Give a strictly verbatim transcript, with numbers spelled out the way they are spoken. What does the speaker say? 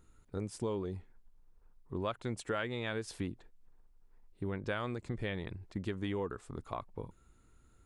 Then slowly, reluctance dragging at his feet, he went down the companion to give the order for the cockboat.